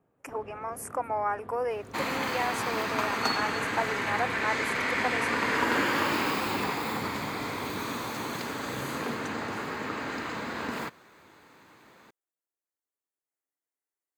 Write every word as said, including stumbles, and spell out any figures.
Que juguemos como algo de trivia sobre animales, adivinar animales, ¿qué te parece?